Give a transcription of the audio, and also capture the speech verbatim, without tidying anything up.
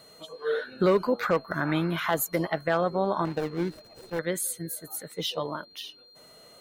Local programming has been available on the route service since its official launch.